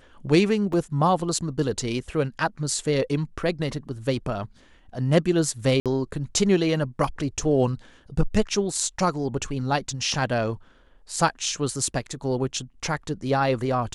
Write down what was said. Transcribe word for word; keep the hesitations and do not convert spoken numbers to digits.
waving with marvelous mobility through an atmosphere impregnated with vapour, a nebulous veil continually and abruptly torn, a perpetual struggle between light and shadow. Such was the spectacle which attracted the eye of the artist.